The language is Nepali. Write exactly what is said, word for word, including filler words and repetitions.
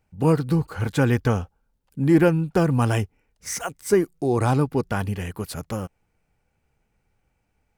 बढ्दो खर्चले त निरन्तर मलाई साँच्चै ओह्रालो पो तानिरहेको छ त।